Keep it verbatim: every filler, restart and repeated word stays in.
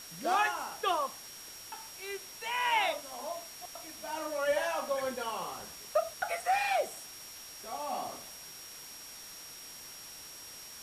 What God. the f is that? Oh, the whole fucking battle royale going on. What the fuck is this? Dog.